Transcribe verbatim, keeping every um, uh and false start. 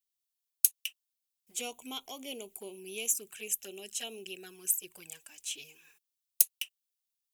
Jok ma ogeno kuom Yesu Kristo nocham ngima mosiko nyaka chieng'.